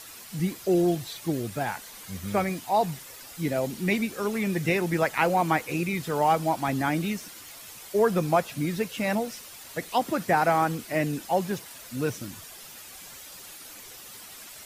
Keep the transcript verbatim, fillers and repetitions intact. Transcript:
the old school back. Mm-hmm. So, I mean, I'll, you know, maybe early in the day it'll be like, I want my eighties or I want my nineties or the Much Music channels. Like, I'll put that on and I'll just listen.